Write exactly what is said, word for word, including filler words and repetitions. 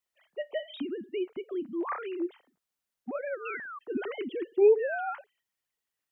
She was basically blind. Whatever. I just told her.